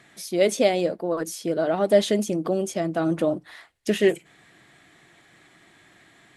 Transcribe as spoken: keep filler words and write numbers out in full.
学签也过期了，然后在申请工签当中，就是